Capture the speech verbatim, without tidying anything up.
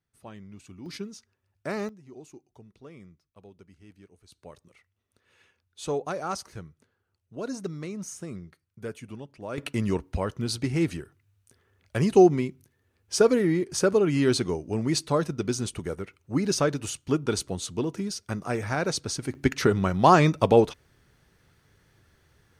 find new solutions, and he also complained about the behavior of his partner. So I asked him, what is the main thing that you do not like in your partner's behavior? And he told me, several, several years ago, when we started the business together, we decided to split the responsibilities, and I had a specific picture in my mind about